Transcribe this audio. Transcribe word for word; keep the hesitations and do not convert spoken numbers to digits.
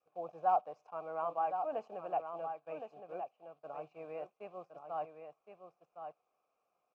supporters out this time around by a coalition of election observation groups of Nigeria Civil Society.